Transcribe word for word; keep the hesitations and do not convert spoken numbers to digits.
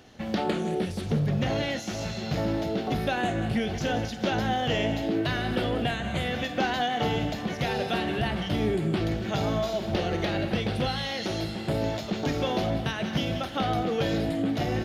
I guess it would be nice if I could touch your body. I know not everybody's got a body like you. Oh, but I gotta think twice before I give my heart away.